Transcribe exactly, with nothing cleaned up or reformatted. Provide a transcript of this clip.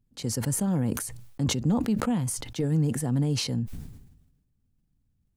of Osarix and should not be pressed during the examination.